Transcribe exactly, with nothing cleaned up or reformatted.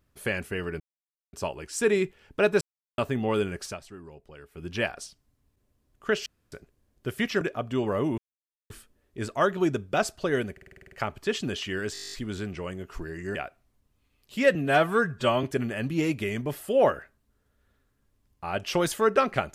fan favorite in Salt Lake City, but at this time, nothing more than an accessory role player for the Jazz. Christensen, the future Abdul Rauf, is arguably the best player in the competition this year as he was enjoying a career year yet. He had never dunked in an N B A game before. Odd choice for a dunk contest.